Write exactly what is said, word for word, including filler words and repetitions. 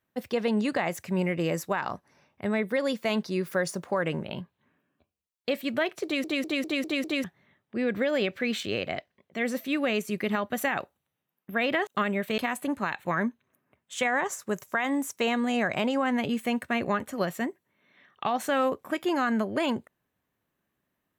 with giving you guys community as well, and I really thank you for supporting me. If you'd like to do, do, do, do, do, do, we would really appreciate it. There's a few ways you could help us out. Rate us on your Facecasting platform. Share us with friends, family, or anyone that you think might want to listen. Also, clicking on the link